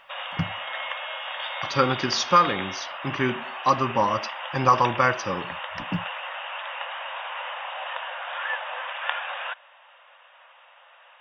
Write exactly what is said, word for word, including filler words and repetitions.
Alternative spellings include Adelbert and Adalberto.